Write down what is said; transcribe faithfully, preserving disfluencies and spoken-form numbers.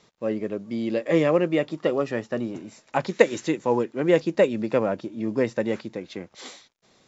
why you gotta be like, eh I wanna be architect, what should I study? It's architect is straightforward. Maybe architect you become a archi~ you go and study architecture